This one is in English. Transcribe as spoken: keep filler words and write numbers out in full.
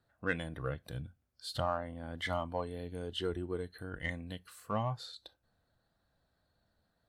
Written and directed. Starring uh, John Boyega, Jodie Whittaker, and Nick Frost.